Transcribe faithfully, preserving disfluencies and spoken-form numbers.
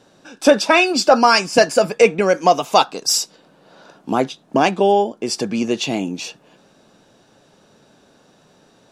to change the mindsets of ignorant motherfuckers. My, my goal is to be the change.